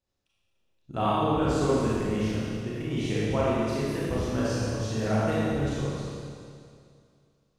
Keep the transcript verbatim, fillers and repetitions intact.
La Open Source Definition definisce quali licenze possono essere considerate open source.